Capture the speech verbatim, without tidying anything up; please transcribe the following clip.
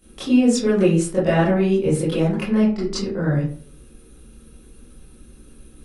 Key is released. The battery is again connected to Earth.